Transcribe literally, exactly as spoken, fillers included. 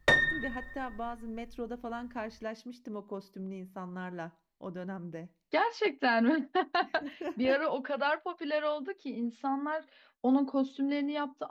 Ve hatta bazı metroda falan karşılaşmıştım o kostümlü insanlarla o dönemde. Gerçekten mi? Bir ara o kadar popüler oldu ki insanlar onun kostümlerini yaptı.